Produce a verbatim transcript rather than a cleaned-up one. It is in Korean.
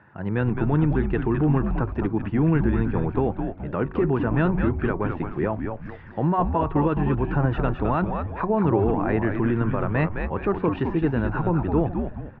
아니면 부모님들께 돌봄을 부탁드리고 비용을 드리는 경우도 넓게 보자면 교육비라고 할 수 있고요. 엄마 아빠가 돌봐주지 못하는 시간 동안 학원으로 아이를 돌리는 바람에 어쩔 수 없이 쓰게 되는 학원비도